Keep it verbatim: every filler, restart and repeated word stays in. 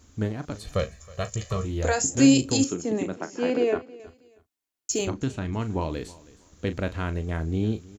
Простые истины. Серия семь. ดร ไซมอน วอลเลซ เป็นประธานในงานนี้